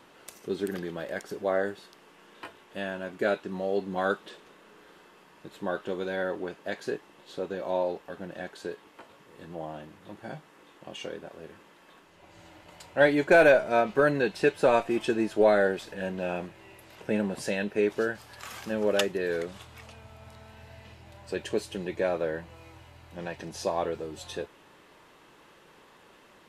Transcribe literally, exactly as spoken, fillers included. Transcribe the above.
Those are going to be my exit wires. And I've got the mold marked. It's marked over there with exit, so they all are going to exit in line. Okay? I'll show you that later. Alright, you've got to uh, burn the tips off each of these wires and um, clean them with sandpaper. And then what I do is I twist them together and I can solder those tips.